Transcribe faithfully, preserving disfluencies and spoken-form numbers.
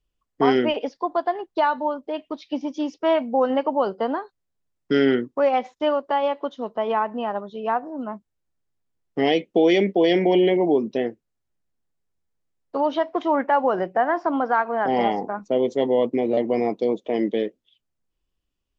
और हम्म। फिर इसको पता नहीं क्या बोलते हैं, कुछ किसी चीज पे बोलने को बोलते हैं ना। हम्म। कोई ऐसे होता है या कुछ होता है, याद नहीं आ रहा मुझे, याद है तुम्हें? हाँ, एक पोयम पोयम बोलने को बोलते हैं। तो वो शायद कुछ उल्टा बोल देता है ना, सब मजाक बनाते हैं हाँ, उसका। सब उसका बहुत मजाक बनाते हैं उस टाइम पे।